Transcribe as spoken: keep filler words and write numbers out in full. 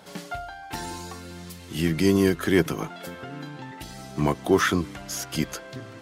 Евгения Кретова. Макошин скит.